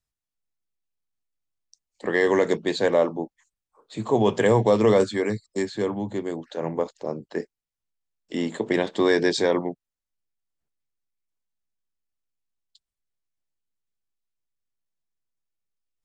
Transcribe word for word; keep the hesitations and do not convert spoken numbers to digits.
Creo que con la que empieza el álbum. Sí, como tres o cuatro canciones de ese álbum que me gustaron bastante. ¿Y qué opinas tú de, de ese álbum?